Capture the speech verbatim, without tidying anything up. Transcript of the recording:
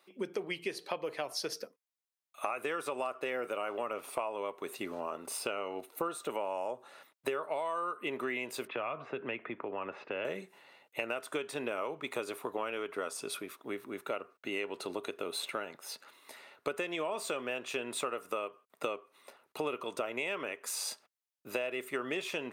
with the weakest public health system? Uh, there's a lot there that I want to follow up with you on. So first of all, there are ingredients of jobs that make people want to stay. And that's good to know, because if we're going to address this, we've we've we've got to be able to look at those strengths. But then you also mentioned sort of the the political dynamics, that if your mission